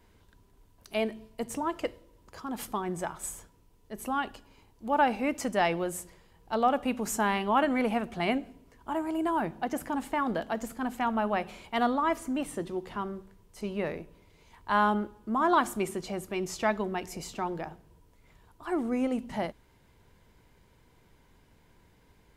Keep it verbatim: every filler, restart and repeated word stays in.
And it's like it kind of finds us. It's like what I heard today was a lot of people saying, oh, I didn't really have a plan. I don't really know. I just kind of found it. I just kind of found my way. And a life's message will come to you. Um, my life's message has been struggle makes you stronger. I really pit